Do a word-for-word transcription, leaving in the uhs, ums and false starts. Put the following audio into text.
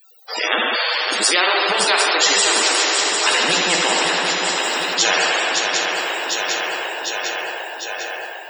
Z wiarą entuzjazm też jest różny, ale nikt nie powie, że